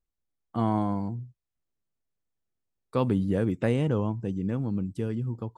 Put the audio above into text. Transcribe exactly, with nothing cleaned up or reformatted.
Ờ, có bị dễ bị té được không? Tại vì nếu mà mình chơi với hươu cao